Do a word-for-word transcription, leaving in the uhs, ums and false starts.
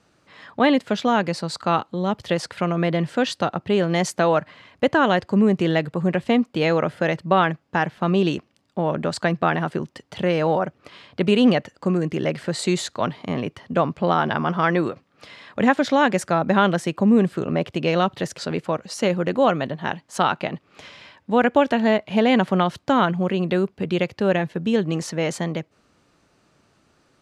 Och enligt förslaget så ska Lappträsk från och med den första april nästa år betala ett kommuntillägg på hundrafemtio euro för ett barn per familj. Och då ska inte barnet ha fyllt tre år. Det blir inget kommuntillägg för syskon enligt de planer man har nu. Och det här förslaget ska behandlas i kommunfullmäktige i Lappträsk, så vi får se hur det går med den här saken. Vår reporter Helena von Alftan, hon ringde upp direktören för bildningsväsendet